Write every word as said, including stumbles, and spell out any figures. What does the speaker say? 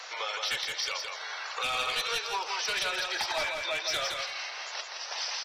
check yourself. Uh, let me go ahead and show you how this gets lights up.